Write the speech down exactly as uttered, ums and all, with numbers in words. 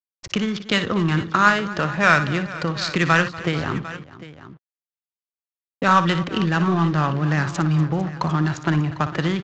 skriker ungen argt och högljutt och skruvar upp det igen. Jag har blivit illamående av att läsa min bok och har nästan inget batteri